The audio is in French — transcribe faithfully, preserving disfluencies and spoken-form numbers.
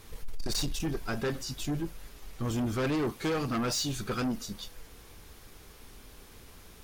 se situe à d'altitude dans une vallée au cœur d'un massif granitique.